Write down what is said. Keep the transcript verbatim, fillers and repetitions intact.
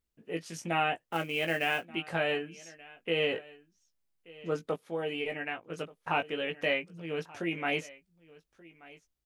it's just not on the internet because it was before the internet was a popular thing. It was pre-MySpace.